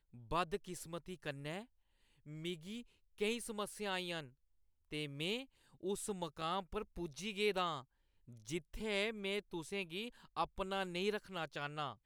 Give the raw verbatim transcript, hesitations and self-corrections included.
बदकिस्मती कन्नै, मिगी केईं समस्यां आइयां न, ते में उस मकाम पर पुज्जी गेदा आं जित्थै में तुसें गी अपना नेईं रक्खना चाह्न्नां।